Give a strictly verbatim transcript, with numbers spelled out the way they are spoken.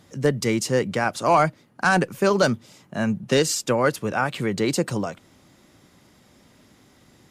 the data gaps are and fill them. And this starts with accurate data collection.